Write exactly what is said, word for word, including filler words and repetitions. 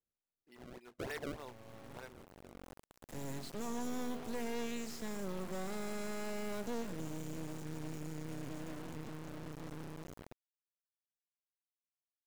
Y nos pone como... There's no place I'd rather be.